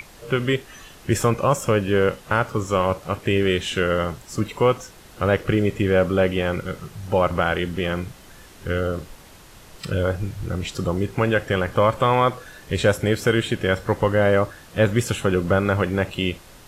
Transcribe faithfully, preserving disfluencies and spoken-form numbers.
többi. Viszont az, hogy áthozza a, a tévés uh, szutykot, a legprimitívebb, legilyen uh, barbáribb ilyen, uh, uh, nem is tudom mit mondjak, tényleg tartalmat, és ezt népszerűsíti, ezt propagálja, ez biztos vagyok benne, hogy neki